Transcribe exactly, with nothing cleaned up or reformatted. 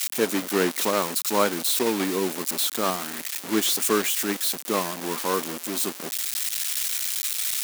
Heavy gray clouds glided slowly over the sky, in which the first streaks of dawn were hardly visible.